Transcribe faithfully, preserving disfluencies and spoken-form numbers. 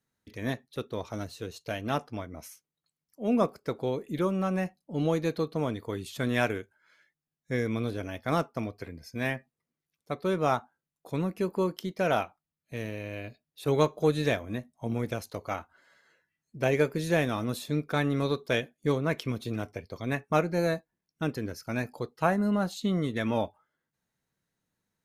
でね、ちょっとお話をしたいなと思います。音楽ってこういろんなね、思い出とともにこう一緒にある、えーものじゃないかなと思ってるんですね。例えば、この曲を聴いたら、えー小学校時代をね、思い出すとか、大学時代のあの瞬間に戻ったような気持ちになったりとかね、まるで、なんていうんですかね、こうタイムマシンにでも